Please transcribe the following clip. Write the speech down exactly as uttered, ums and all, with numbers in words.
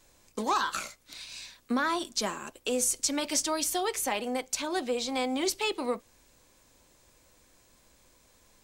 Blah. My job is to make a story so exciting that television and newspaper reporters